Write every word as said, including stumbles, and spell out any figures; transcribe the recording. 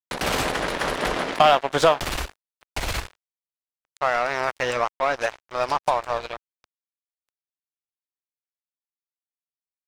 Vale, pues pisado. Vale, venga, que lleva cohetes. Lo demás para vosotros.